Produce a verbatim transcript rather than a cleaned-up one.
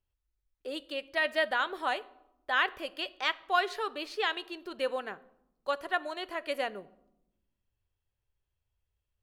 এই কেকটার যা দাম হয় তার থেকে এক পয়সাও বেশি আমি কিন্তু দেব না, কথাটা মনে থাকে যেন।